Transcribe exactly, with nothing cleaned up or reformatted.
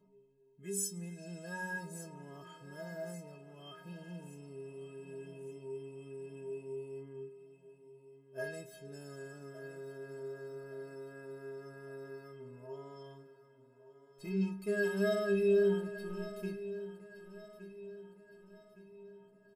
بسم الله الرحمن الرحيم ألف لام را تلك آيات الكتاب